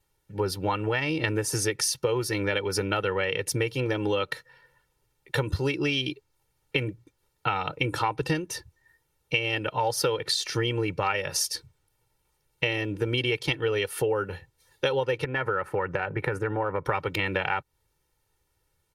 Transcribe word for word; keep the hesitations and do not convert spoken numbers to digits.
was one way, and this is exposing that it was another way. It's making them look completely in, uh, incompetent and also extremely biased. And the media can't really afford that. Well, they can never afford that because they're more of a propaganda app.